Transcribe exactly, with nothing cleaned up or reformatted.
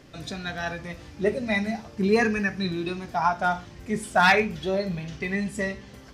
function लगा रहे थे, लेकिन मैंने क्लियर मैंने अपनी वीडियो में कहा था कि साइट जो है मेंटेनेंस है,